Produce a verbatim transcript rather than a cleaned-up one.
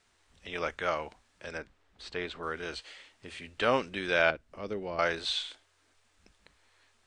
and you let go, and it stays where it is. If you don't do that, otherwise